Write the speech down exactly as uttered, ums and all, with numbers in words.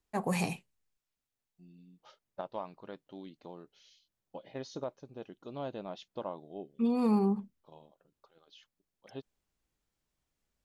해. 음, 나도 안 그래도 이걸 뭐 헬스 같은 데를 끊어야 되나 싶더라고. 음. 그거를 그래가지고 뭐